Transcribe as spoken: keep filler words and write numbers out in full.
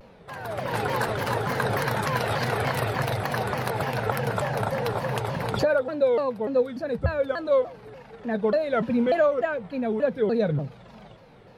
Claro, cuando, cuando Wilson estaba hablando, me acordé de la primera obra que inauguró este gobierno.